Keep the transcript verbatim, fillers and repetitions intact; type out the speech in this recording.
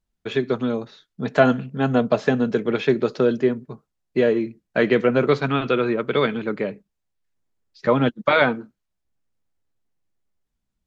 Proyectos nuevos. Me están, me andan paseando entre proyectos todo el tiempo. Y hay, hay que aprender cosas nuevas todos los días, pero bueno, es lo que hay. Si a uno le pagan,